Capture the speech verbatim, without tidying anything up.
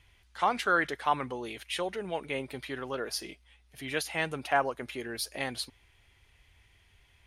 Contrary to common belief, children won't gain computer literacy if you just hand them tablet computers and